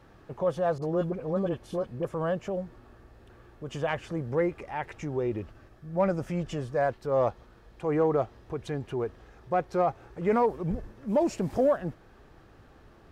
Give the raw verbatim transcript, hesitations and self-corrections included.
Of course, it has the limited slip differential, which is actually brake actuated. One of the features that uh, Toyota puts into it. But, uh, you know, most important,